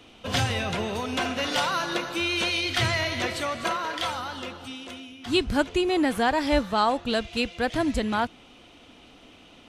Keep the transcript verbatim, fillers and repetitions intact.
ये भक्ति में नजारा है वाओ क्लब के प्रथम जन्माष्टमी